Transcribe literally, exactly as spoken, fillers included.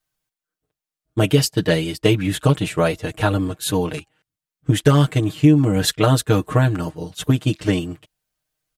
My guest today is debut Scottish writer Callum McSorley, whose dark and humorous Glasgow crime novel, Squeaky Clean,